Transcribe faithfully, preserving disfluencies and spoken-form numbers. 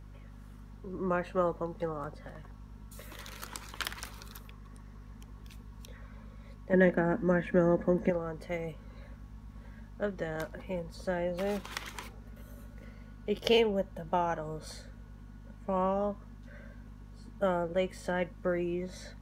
marshmallow pumpkin latte. Then I got marshmallow pumpkin latte of the hand sanitizer. It came with the bottles. Fall, uh, Lakeside Breeze,